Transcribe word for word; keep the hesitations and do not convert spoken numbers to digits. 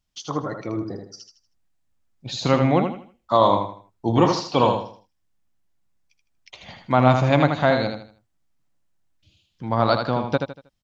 اشتغل في اكونتات. اشتراك مول. اه وبرخص التراب. ما انا هفهمك حاجه. ما هو الاكونتات